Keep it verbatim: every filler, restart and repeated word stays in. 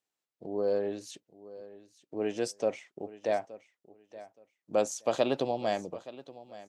وريج- وريجستر وبتاع. بس فخليتهم هم يعملوا.